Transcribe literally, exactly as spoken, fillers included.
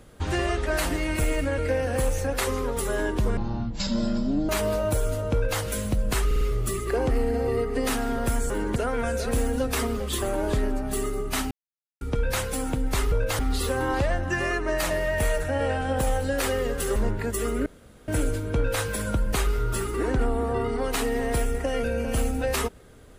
कभी न कह सकूं मैं कहे बिना समझ लूं शायद शायद मेरे ख्याल में तुम एक दिन मिलो मुझे कहीं पे